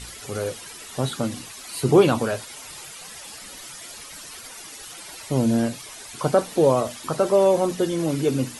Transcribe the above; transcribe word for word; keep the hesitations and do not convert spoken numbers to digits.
これ、確かに、すごいな、これ。そうね。片っぽは、片側は本当にもう家めっ